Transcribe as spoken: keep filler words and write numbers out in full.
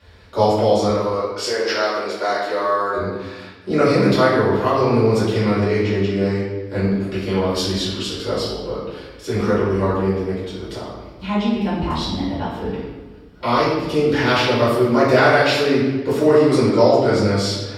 golf balls out of a sand trap in his backyard. And, you know, him and Tiger were probably the only ones that came out of the A J G A and became obviously super successful, but it's incredibly hard to make it to the top. How did you become passionate about food? I became passionate about food. My dad actually, before he was in the golf business,